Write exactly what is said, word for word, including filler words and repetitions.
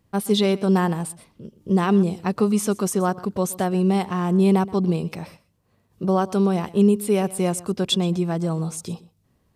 Asi, že je to na nás, na mne, ako vysoko si latku postavíme a nie na podmienkach. Bola to moja iniciácia skutočnej divadelnosti.